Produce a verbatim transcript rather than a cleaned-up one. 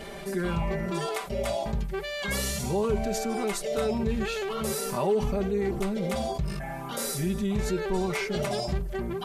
gern. Wolltest du das dann nicht auch erleben, wie diese Bursche?